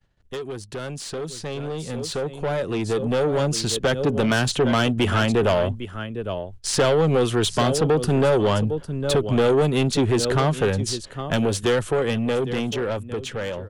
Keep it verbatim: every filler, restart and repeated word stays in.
It was done so sanely and so quietly that no one suspected the mastermind behind it all. Selwyn was responsible to no one, took no one into his confidence, and was therefore in no danger of betrayal.